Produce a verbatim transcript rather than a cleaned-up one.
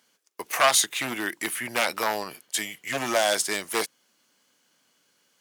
a prosecutor if you're not going to utilize the investigation.